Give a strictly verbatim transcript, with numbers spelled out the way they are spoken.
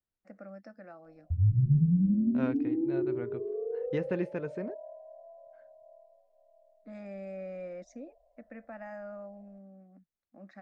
Te prometo que lo hago yo. Ah, ok, no te preocupes. ¿Ya está lista la cena? Eh, sí, he preparado un, un